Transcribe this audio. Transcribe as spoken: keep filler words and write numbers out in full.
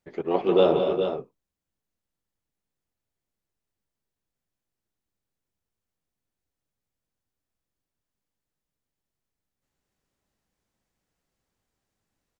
لكن نروح لدهب.